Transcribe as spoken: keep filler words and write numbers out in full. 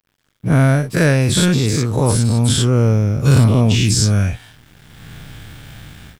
那在升级这个过程中，除了各种动力之外，